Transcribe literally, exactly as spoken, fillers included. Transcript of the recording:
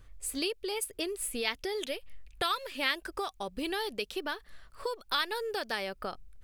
Sleepless in ସିଆଟଲ୍‌ରେ Tom ହ୍ୟାଙ୍କ୍‌ଙ୍କ ଅଭିନୟ ଦେଖିବା ଖୁବ୍ ଆନନ୍ଦଦାୟକ।